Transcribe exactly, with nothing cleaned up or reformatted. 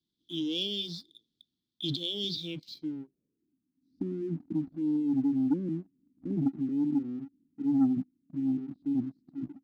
it always it always have to solve the problem.